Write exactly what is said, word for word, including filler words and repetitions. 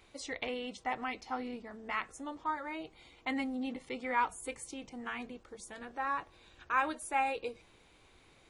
It's your age. That might tell you your maximum heart rate, and then you need to figure out sixty to ninety percent of that. I would say if